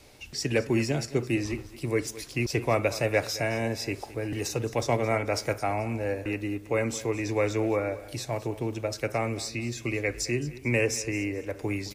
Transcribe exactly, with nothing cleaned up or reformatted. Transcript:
C'est de la poésie encyclopédique qui va expliquer c'est quoi un bassin versant, c'est quoi l'histoire de poissons dans le Basse-Catane. Euh, il y a des poèmes sur les oiseaux euh, qui sont autour du Basse-Catane aussi, sur les reptiles, mais c'est de la poésie.